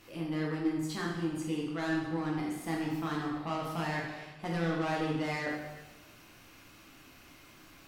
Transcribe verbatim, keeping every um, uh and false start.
In the Women's Champions League Round one semi-final qualifier, Heather O'Reilly there